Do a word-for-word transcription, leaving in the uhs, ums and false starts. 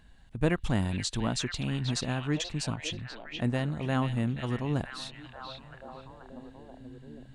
A better plan is to ascertain his average consumption and then allow him a little less.